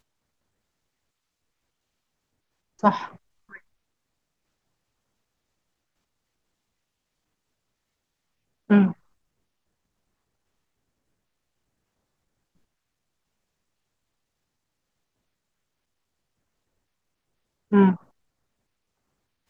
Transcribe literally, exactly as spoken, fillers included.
صح. مم. مم.